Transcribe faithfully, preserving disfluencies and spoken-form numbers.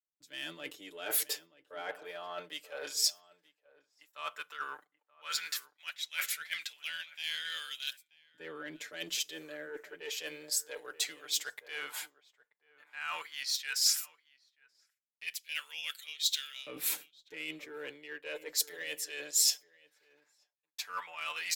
man. Like, he left Heraklion because he thought that there wasn't much left for him to learn there, or that they were entrenched in their traditions that were too restrictive. And now he's just... It's been a roller coaster of danger and near-death experiences, turmoil that he's